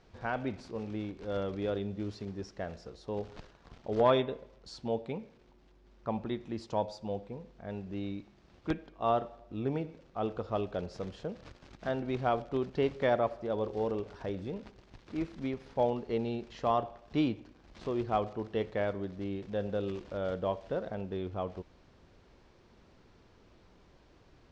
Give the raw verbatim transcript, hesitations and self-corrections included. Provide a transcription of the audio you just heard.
habits only uh, we are inducing this cancer. So, avoid smoking, completely stop smoking, and the quit or limit alcohol consumption, and we have to take care of the, our oral hygiene. If we found any sharp teeth, so we have to take care with the dental uh, doctor, and we have to